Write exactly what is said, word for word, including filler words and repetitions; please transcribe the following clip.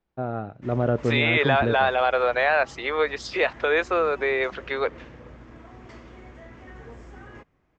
la, la maratoneada Sí, la, la, completa. la maratoneada, sí, pues yo sí, hasta de eso, de, porque